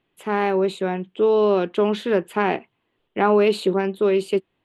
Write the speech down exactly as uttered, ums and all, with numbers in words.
菜，我喜欢做中式的菜，然后我也喜欢做一些